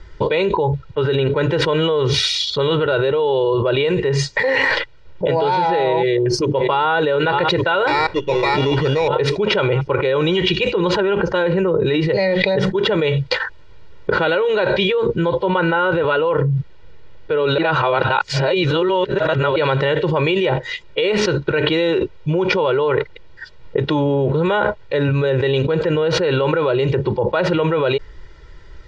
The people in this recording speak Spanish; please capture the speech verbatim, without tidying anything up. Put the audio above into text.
Penco, los delincuentes son los, son los verdaderos valientes. Entonces wow. eh, su papá le da una cachetada y le dice, no, escúchame, porque era un niño chiquito, no sabía lo que estaba diciendo. Le dice, claro, claro. escúchame, jalar un gatillo no toma nada de valor, pero la jabardaza y solo a mantener tu familia, eso requiere mucho valor. Tu, ¿cómo se llama? El, el delincuente no es el hombre valiente, tu papá es el hombre valiente.